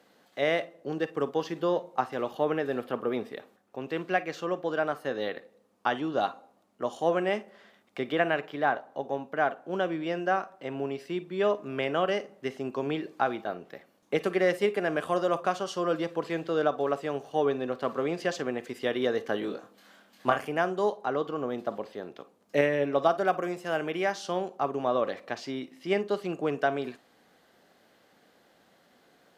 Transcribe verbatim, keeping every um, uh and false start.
es un despropósito hacia los jóvenes de nuestra provincia. Contempla que solo podrán acceder a ayuda los jóvenes que quieran alquilar o comprar una vivienda en municipios menores de cinco mil habitantes. Esto quiere decir que en el mejor de los casos solo el diez por ciento de la población joven de nuestra provincia se beneficiaría de esta ayuda, marginando al otro noventa por ciento. Eh, los datos de la provincia de Almería son abrumadores, casi ciento cincuenta mil